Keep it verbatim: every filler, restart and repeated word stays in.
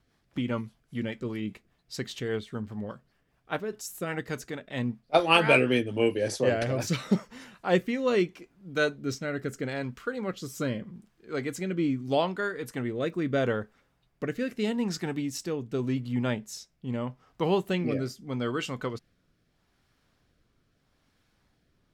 beat them, unite the league, six chairs, room for more. I bet Snyder Cut's gonna end. That line better be in the movie, I swear. Yeah, I hope so. I feel like that the Snyder Cut's gonna end pretty much the same. Like, it's gonna be longer, it's gonna be likely better, but I feel like the ending's gonna be still the league unites. You know, the whole thing when yeah. this when the original cut was